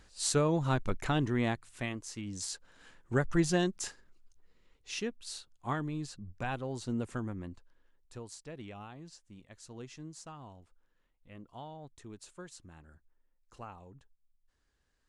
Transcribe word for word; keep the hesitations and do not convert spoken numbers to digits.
So hypochondriac fancies represent ships, armies, battles in the firmament, till steady eyes the exhalations solve, and all to its first manner, cloud,